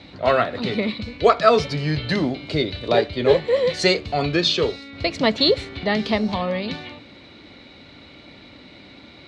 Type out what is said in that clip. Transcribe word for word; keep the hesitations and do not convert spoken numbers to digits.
Alright, okay. okay. What else do you do? Okay, like, you know, say on this show. Fix my teeth, done chem horing.